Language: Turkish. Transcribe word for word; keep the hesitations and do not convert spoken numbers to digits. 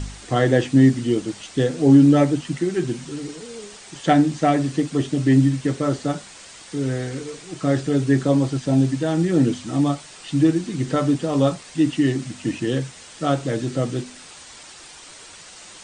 paylaşmayı biliyorduk. İşte oyunlarda çünkü öyledir. Sen sadece tek başına bencillik yaparsan e, karşı taraf zevk almasa senle bir daha niye oynasın? Ama şimdi öyle değil ki, tableti alan geçiyor bir köşeye, saatlerce tablet